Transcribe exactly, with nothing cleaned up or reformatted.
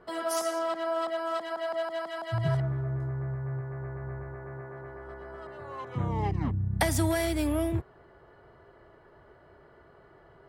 As a waiting room,